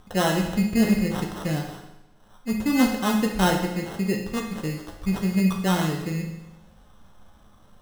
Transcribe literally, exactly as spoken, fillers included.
God is significant itself. It too much occupies it with secret purposes to present God as in